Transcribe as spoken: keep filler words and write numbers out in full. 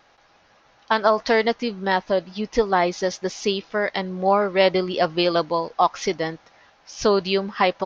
An alternative method utilizes the safer and more readily available oxidant, sodium hypochlorite.